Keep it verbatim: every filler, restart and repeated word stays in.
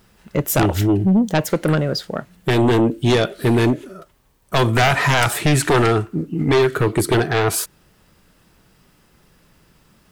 itself. Mm-hmm. Mm-hmm. That's what the money was for. And then, yeah, and then of that half, he's going to, Mayor Koch is going to ask